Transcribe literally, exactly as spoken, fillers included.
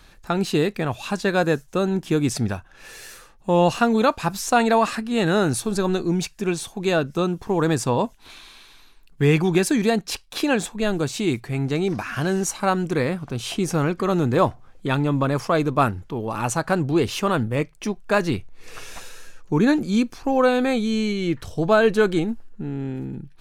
당시에 꽤나 화제가 됐던 기억이 있습니다. 어, 한국이나 밥상이라고 하기에는 손색 없는 음식들을 소개하던 프로그램에서 외국에서 유래한 치킨을 소개한 것이 굉장히 많은 사람들의 어떤 시선을 끌었는데요. 양념 반에 프라이드 반, 또 아삭한 무에 시원한 맥주까지. 우리는 이 프로그램의 이 도발적인 음,